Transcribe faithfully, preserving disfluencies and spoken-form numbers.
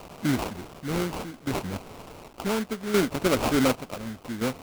収支、年収ですね。基本的に、例えばじゅうまんとか年収よ。